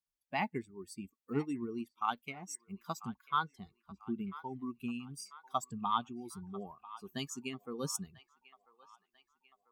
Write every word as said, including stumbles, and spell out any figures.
Backers will receive early release podcasts and custom content, including homebrew games, custom modules, and more. So thanks again for listening.